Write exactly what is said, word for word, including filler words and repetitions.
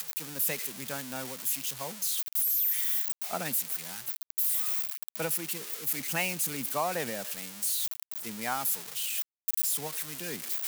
given the fact that we don't know what the future holds? I don't think we are. But if we can, if we plan to leave God out of our plans, then we are foolish. So what can we do?